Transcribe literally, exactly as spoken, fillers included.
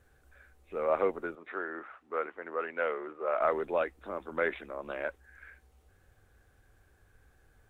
So I hope it isn't true, but if anybody knows, uh, I would like confirmation on that.